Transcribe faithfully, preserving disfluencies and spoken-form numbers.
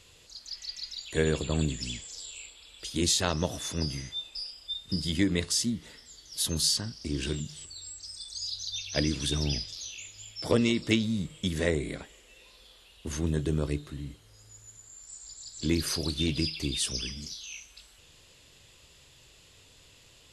Cœur d'ennui, pieds chats morfondus, Dieu merci, son sein est joli. Allez-vous-en, prenez pays, hiver, vous ne demeurez plus. Les fourriers d'été sont venus.